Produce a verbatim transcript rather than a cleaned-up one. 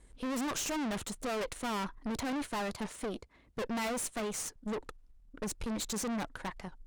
He was not strong enough to throw it far, and it only fell at her feet, but Mary's face looked as pinched as a nutcracker.